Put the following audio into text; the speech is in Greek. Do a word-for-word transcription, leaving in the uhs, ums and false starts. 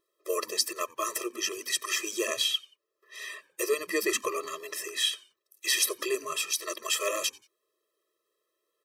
πόρτες στην απάνθρωπη ζωή της προσφυγιάς. Εδώ είναι πιο δύσκολο να αμυνθείς. Είσαι στο κλίμα σου, στην ατμόσφαιρά σου.